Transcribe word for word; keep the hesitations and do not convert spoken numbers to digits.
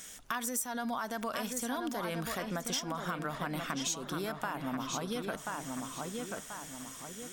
عرض سلام و ادب و احترام داریم خدمت شما همراهان همیشگی برنامه‌های رادیو.